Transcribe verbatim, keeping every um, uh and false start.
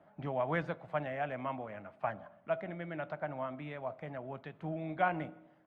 ndio waweze kufanya yale mambo yanafanya. Lakini mimi nataka niwaambie Wakenya wote tuungane